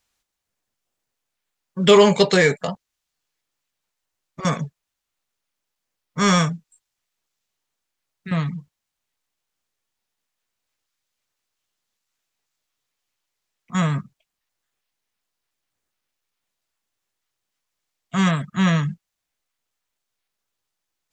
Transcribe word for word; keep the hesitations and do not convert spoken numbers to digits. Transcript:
泥んこというか。うん、うん、うん、うん、うん、うん。